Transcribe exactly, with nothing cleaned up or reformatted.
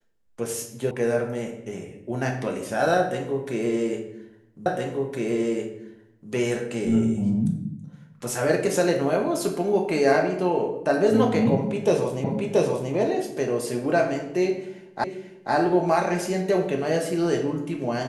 Pues yo quedarme eh, una actualizada, tengo que, tengo que ver que, Ujú, pues a ver qué sale nuevo. Supongo que ha habido, tal vez no que ujú. compita esos, ni- compita esos niveles, pero seguramente hay algo más reciente, aunque no haya sido del último año.